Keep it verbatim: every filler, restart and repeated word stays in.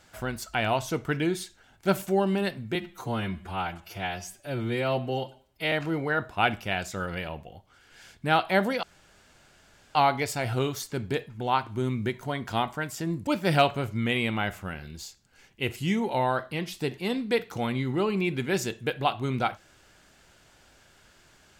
I also produce the four minute Bitcoin podcast, available everywhere podcasts are available. Now, every August, I host the BitBlockBoom Bitcoin Conference and with the help of many of my friends. If you are interested in Bitcoin, you really need to visit bitblockboom dot com.